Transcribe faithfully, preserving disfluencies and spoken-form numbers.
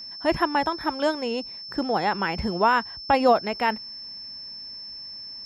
เฮ้ยทำไมต้องทำเรื่องนี้คือหมวยอะหมายถึงว่าประโยชน์ในการ